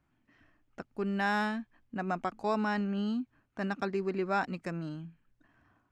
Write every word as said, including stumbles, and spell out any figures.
Takuna na mapakoman mi ta nakaliwaliwa ni kami.